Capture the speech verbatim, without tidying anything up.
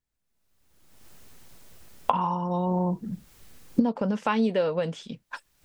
哦，那可能翻译的问题。